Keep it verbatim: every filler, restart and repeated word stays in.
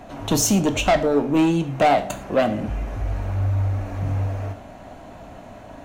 to see the trouble way back when.